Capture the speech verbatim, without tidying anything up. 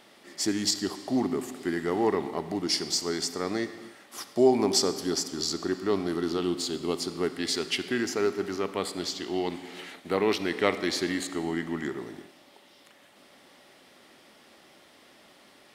сирийских курдов к переговорам о будущем своей страны в полном соответствии с закрепленной в резолюции двадцать два пятьдесят четыре Совета Безопасности ООН дорожной картой сирийского урегулирования.